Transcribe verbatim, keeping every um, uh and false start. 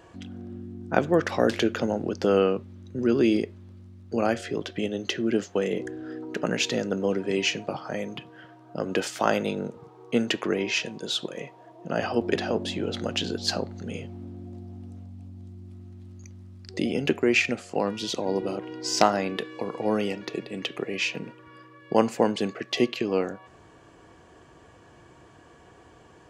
I've worked hard to come up with a really, what I feel to be an intuitive way to understand the motivation behind um, defining integration this way, and I hope it helps you as much as it's helped me. The integration of forms is all about signed or oriented integration. One forms in particular